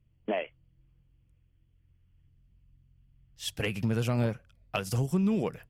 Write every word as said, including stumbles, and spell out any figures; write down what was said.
Nee. Spreek ik met de zanger uit het Hoge Noorden?